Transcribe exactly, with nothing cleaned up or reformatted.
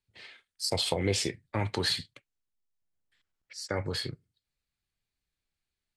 Sans se former, c'est impossible. C'est impossible.